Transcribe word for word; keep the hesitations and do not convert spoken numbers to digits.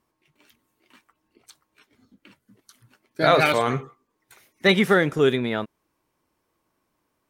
Fantastic. That was fun. Thank you for including me on.